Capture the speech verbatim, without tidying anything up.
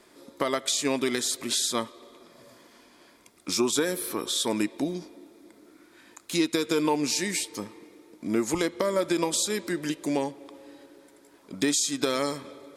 par l'action de l'Esprit Saint, Joseph, son époux, qui était un homme juste, ne voulait pas la dénoncer publiquement, décida